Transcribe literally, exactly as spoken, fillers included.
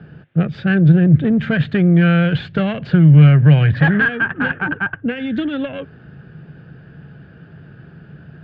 That sounds an in interesting uh, start to uh, writing. Now, now, now, you've done a lot of...